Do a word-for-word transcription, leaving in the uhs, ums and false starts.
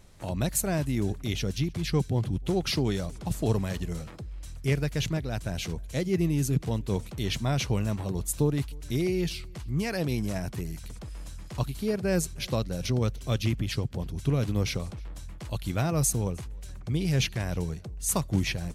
A Max Rádió és a gé pé show pont hu talkshow-ja a Forma egyről. Érdekes meglátások, egyéni nézőpontok és máshol nem hallott sztorik és nyereményjáték. Aki kérdez, Stadler Zsolt, a gé pé show pont hu tulajdonosa. Aki válaszol, Méhes Károly, szakújság.